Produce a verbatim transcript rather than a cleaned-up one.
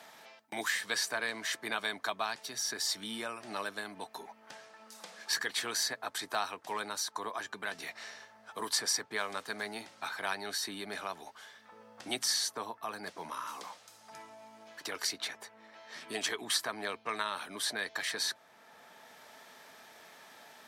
Muž ve starém špinavém kabátě se svíjel na levém boku. Skrčil se a přitáhl kolena skoro až k bradě. Ruce se pěl na temeni a chránil si jimi hlavu. Nic z toho ale nepomáhalo. Chtěl křičet, jenže ústa měl plná hnusné kaše z